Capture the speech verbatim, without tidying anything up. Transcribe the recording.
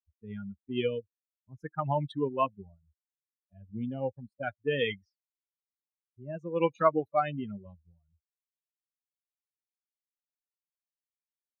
stay on the field, wants to come home to a loved one. As we know from Steph Diggs, he has a little trouble finding a loved one.